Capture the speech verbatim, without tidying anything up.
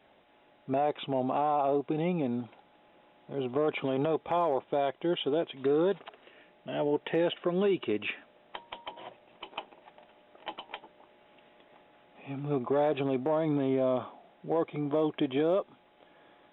maximum eye opening, and there's virtually no power factor, so that's good. Now we'll test for leakage. And we'll gradually bring the uh, working voltage up.